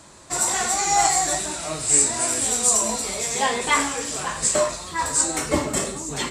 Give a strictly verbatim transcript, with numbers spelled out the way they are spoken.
让人干。